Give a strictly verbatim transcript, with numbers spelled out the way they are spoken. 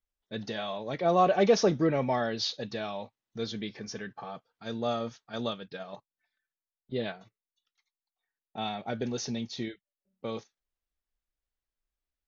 Adele. Like a lot of, I guess like Bruno Mars, Adele, those would be considered pop. I love I love Adele. Yeah. Uh, I've been listening to both.